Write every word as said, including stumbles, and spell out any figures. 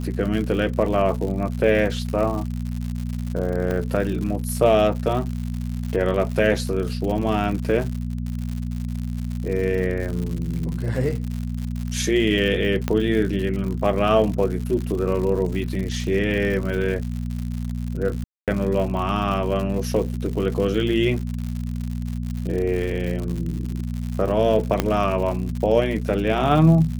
praticamente lei parlava con una testa eh, tagli- mozzata, che era la testa del suo amante, e, ok, sì, e, e poi gli, gli parlava un po' di tutto, della loro vita insieme, de, del perché non lo amava, non lo so, tutte quelle cose lì, e, però parlava un po' in italiano